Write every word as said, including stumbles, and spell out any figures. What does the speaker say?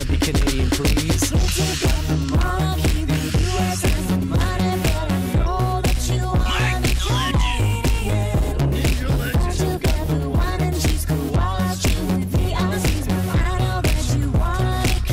Be Canadian, please. Don't take out the money, the U S has the money, but I know that you are the Canadian. That you got the wine and cheese, koala, chew with the Aussies, but I know that you want